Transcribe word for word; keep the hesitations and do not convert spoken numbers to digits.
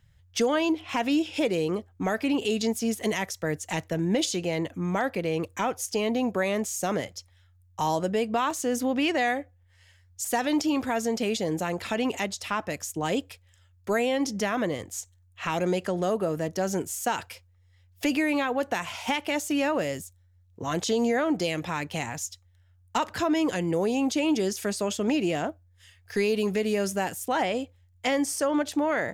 Join heavy-hitting marketing agencies and experts at the Michigan Marketing Outstanding Brand Summit. All the big bosses will be there. seventeen presentations on cutting-edge topics like brand dominance, how to make a logo that doesn't suck, figuring out what the heck S E O is, launching your own damn podcast, upcoming annoying changes for social media, creating videos that slay, and so much more.